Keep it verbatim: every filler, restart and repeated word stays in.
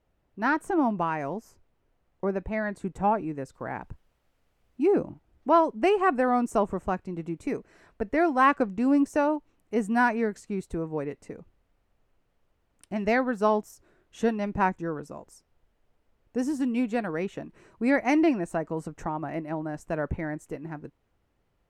Not Simone Biles or the parents who taught you this crap. You. Well, they have their own self-reflecting to do too, but their lack of doing so is not your excuse to avoid it too. And their results shouldn't impact your results. This is a new generation. We are ending the cycles of trauma and illness that our parents didn't have the